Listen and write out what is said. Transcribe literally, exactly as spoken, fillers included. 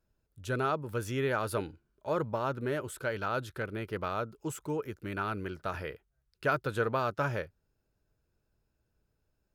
جناب وزیر اعظم، اور بعد میں اس کا علاج کرنے کے بعد اس کو اطمینان ملتا ہے، کیا تجربہ آتا ہے؟